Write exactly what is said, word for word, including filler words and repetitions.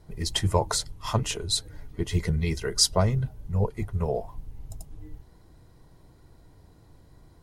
is Tuvok's hunches, which he can neither explain nor ignore.